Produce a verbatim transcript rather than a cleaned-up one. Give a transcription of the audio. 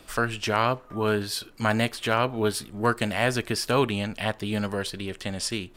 first job was, my next job was working as a custodian at the University of Tennessee.